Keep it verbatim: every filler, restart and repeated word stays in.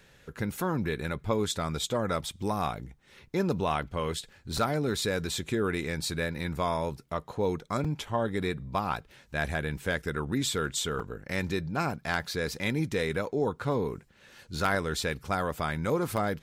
confirmed it in a post on the startup's blog. In the blog post, Zeiler said the security incident involved a, quote, untargeted bot that had infected a research server and did not access any data or code. Zeiler said Clarifai notified